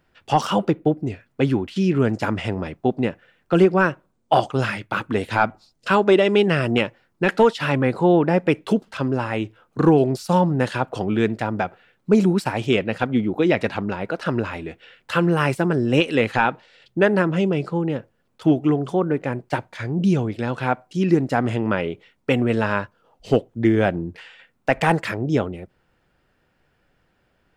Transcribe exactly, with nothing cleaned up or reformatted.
พอเข้าไปปุ๊บเนี่ยไปอยู่ที่เรือนจำแห่งใหม่ปุ๊บเนี่ยก็เรียกว่าออกลายปั๊บเลยครับเข้าไปได้ไม่นานเนี่ยนักโทษชายไมเคิลได้ไปทุบทำลายโรงซ่อมนะครับของเรือนจำแบบไม่รู้สาเหตุนะครับอยู่ๆก็อยากจะทำลายก็ทำลายเลยทำลายซะมันเละเลยครับนั่นทำให้ไมเคิลเนี่ยถูกลงโทษโดยการจับขังเดี่ยวอีกแล้วครับที่เรือนจำแห่งใหม่เป็นเวลาหกเดือนแต่การขังเดี่ยวเนี่ย